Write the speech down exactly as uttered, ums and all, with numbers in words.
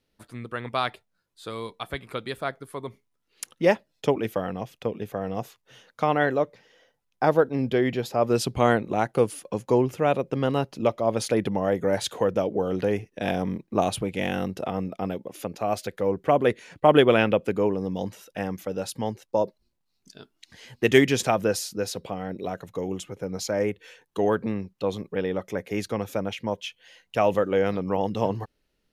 them to bring him back. So I think it could be effective for them. Yeah, totally fair enough. Totally fair enough. Connor, look, Everton do just have this apparent lack of, of goal threat at the minute. Look, obviously, Demarai Gray scored that worldie um, last weekend and, and a fantastic goal. Probably probably will end up the goal in the month um, for this month. But yeah. They do just have this this apparent lack of goals within the side. Gordon doesn't really look like he's going to finish much. Calvert-Lewin and Rondon were